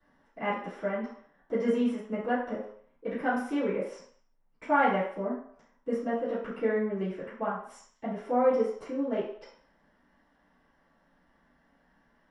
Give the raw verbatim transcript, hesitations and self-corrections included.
added the friend. The disease is neglected, it becomes serious. Try, therefore, this method of procuring relief at once, and before it is too late.